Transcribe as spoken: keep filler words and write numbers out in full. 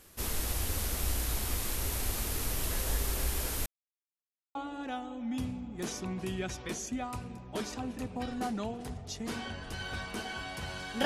Para mí es un día especial, hoy saldré por la noche